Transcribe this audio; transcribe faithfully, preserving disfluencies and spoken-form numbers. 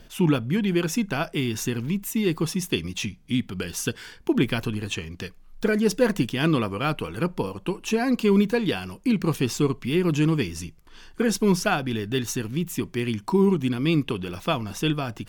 sulla biodiversità e servizi ecosistemici, I P B E S, pubblicato di recente. Tra gli esperti che hanno lavorato al rapporto c'è anche un italiano, il professor Piero Genovesi, responsabile del servizio per il coordinamento della fauna selvatica